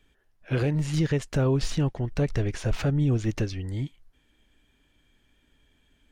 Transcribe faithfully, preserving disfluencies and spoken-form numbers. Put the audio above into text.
Renzi resta aussi en contact avec sa famille aux États-Unis.